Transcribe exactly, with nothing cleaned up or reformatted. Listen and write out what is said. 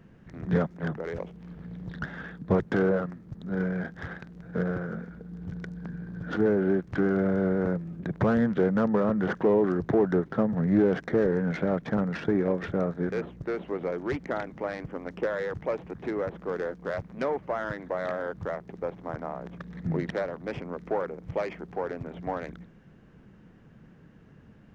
yeah, everybody yeah. else. But um, uh, uh, says that uh, the planes, their number undisclosed, reported to have come from U S carrier in the South China Sea off South Italy. This, this was a recon plane from the carrier plus the two escort aircraft. No firing by our aircraft, to the best of my knowledge. Mm-hmm. We've had a mission report, a flash report in this morning.